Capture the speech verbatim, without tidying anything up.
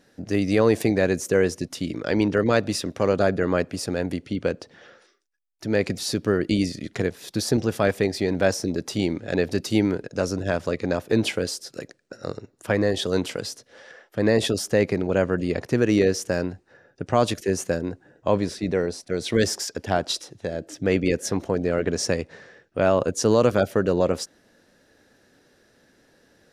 The the only thing that it's there is the team. I mean, there might be some prototype, there might be some M V P, but to make it super easy, kind of to simplify things, you invest in the team. And if the team doesn't have like enough interest, like uh, financial interest, financial stake in whatever the activity is, then the project is, then obviously there's there's risks attached that maybe at some point they are going to say, well, it's a lot of effort, a lot of